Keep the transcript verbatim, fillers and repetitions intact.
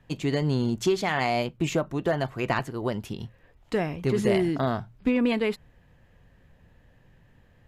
你觉得你接下来必须要不断的回答这个问题，对，对不对？就是嗯，必须面对。